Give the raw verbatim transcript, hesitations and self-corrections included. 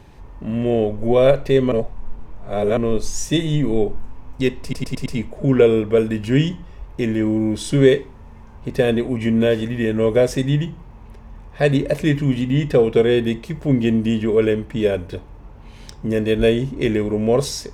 mo Guatemala alano C E O ƴetti kuulal balɗe joyi e lewru suwe hitande ujunnaji ɗiɗi e nogas e ɗiɗi haɗi athlète uji ɗi tawtorede kippu gendijo olympiade ñande nayyi e lewru mors